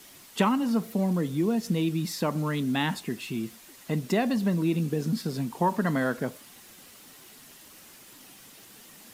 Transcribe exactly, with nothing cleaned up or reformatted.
John is a former U S Navy submarine master chief, and Deb has been leading businesses in corporate America